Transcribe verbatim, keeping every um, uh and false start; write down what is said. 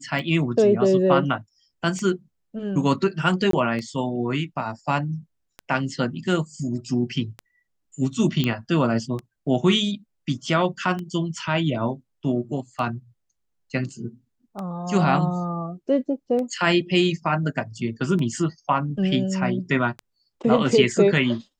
菜，因为我主要是饭嘛。但是如果对他对我来说，我会把饭当成一个辅助品，辅助品啊，对我来说，我会比较看重菜肴多过饭，这样子，就好像哦，对对对，菜配饭的感觉，可是你是饭配菜，嗯，对吧？然后而且对对对，是可以